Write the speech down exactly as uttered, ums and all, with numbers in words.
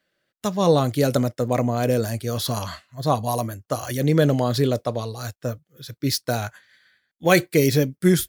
tavallaan kieltämättä varmaan edelleenkin osaa, osaa valmentaa ja nimenomaan sillä tavalla, että se pistää, vaikkei se pyst,